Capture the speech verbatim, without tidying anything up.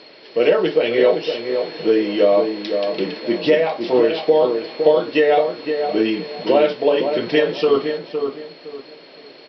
But everything else, the uh, the, the gap for a spark, spark gap, the glass blade condenser,